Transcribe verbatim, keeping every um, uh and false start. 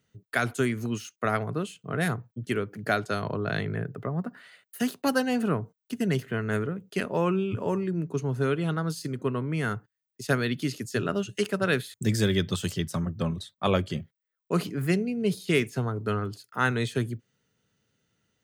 καλτσοειδούς πράγματος, ωραία, γύρω την κάλτσα όλα είναι τα πράγματα, θα έχει πάντα ένα ευρώ. Και δεν έχει πλέον ένα ευρώ. Και όλη, όλη μου κοσμοθεωρία ανάμεσα στην οικονομία της Αμερικής και της Ελλάδος έχει καταρρεύσει. Δεν ξέρω γιατί τόσο hate σαν McDonald's, αλλά οκ. Okay. Όχι, δεν είναι hate σαν McDonald's. Αν είσαι εκεί